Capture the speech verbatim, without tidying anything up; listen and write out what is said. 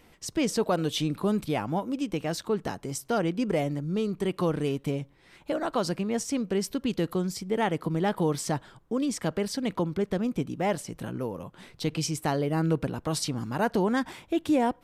Spesso quando ci incontriamo mi dite che ascoltate storie di brand mentre correte. È una cosa che mi ha sempre stupito, è considerare come la corsa unisca persone completamente diverse tra loro. C'è chi si sta allenando per la prossima maratona e chi è